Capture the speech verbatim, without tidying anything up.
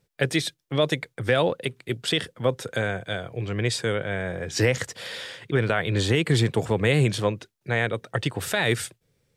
Het is wat ik wel, ik, op zich, wat uh, uh, onze minister uh, zegt, ik ben het daar in de zekere zin toch wel mee eens. Want nou ja, dat artikel vijf,